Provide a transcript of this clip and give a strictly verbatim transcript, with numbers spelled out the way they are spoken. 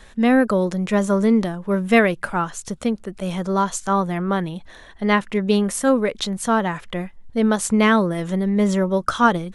Marigold and Dressalinda were very cross to think that they had lost all their money, and after being so rich and sought after, they must now live in a miserable cottage.